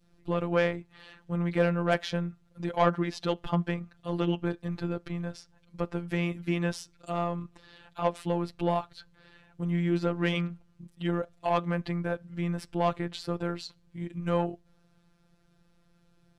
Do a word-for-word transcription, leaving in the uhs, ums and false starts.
blood away when we get an erection. The artery is still pumping a little bit into the penis, but the vein, venous um, outflow is blocked. When you use a ring, you're augmenting that venous blockage, so there's no